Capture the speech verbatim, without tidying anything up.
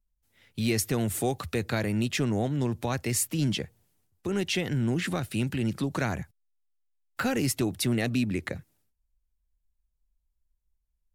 Este un foc pe care niciun om nu-l poate stinge, până ce nu-și va fi împlinit lucrarea. Care este opțiunea biblică?